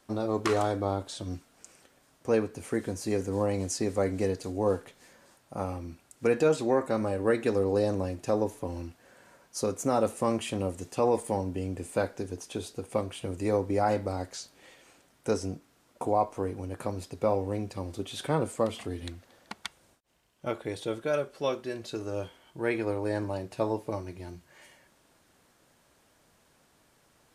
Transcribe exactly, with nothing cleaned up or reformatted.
on the O B I box and play with the frequency of the ring and see if I can get it to work. Um, but it does work on my regular landline telephone, so it's not a function of the telephone being defective, it's just a function of the O B I box doesn't cooperate when it comes to bell ringtones, which is kind of frustrating. Okay, so I've got it plugged into the regular landline telephone again.